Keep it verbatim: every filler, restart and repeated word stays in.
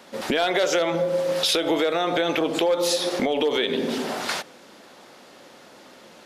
Ne angajăm să guvernăm pentru toți moldovenii.